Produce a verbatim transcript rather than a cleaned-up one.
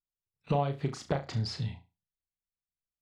Life expectancy.